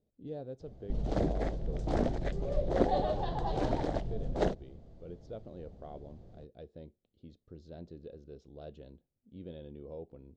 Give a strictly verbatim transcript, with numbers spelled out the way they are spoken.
Yeah, that's a big fit in movie, but it's definitely a problem. I, I think he's presented as this legend, even in A New Hope when